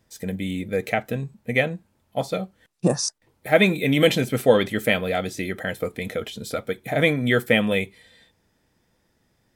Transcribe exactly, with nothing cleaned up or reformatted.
is going to be the captain again also. Yes. Having, and you mentioned this before with your family, obviously your parents both being coaches and stuff, but having your family